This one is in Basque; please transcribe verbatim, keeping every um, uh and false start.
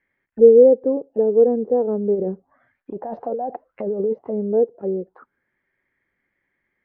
Begiratu laborantza ganbera, ikastolak edo beste hainbat proiektu.